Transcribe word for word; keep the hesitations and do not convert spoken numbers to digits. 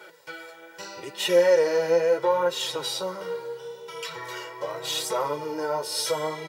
Bir kere başlasam, baştan yazsam